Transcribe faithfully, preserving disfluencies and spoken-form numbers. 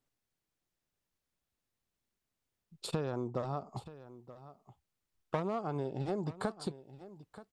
Şey yani daha bana hani hem dikkat çek